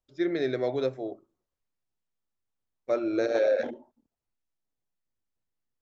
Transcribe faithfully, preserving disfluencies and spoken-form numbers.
كتير من اللي موجودة فوق. فال